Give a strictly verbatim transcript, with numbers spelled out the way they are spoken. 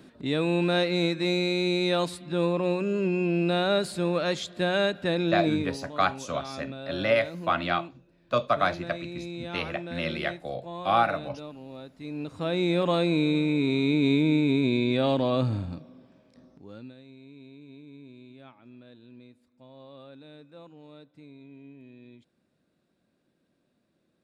Ja yhdessä katsoa sen leffan ja totta kai siitä piti tehdä neljä K-arvosta.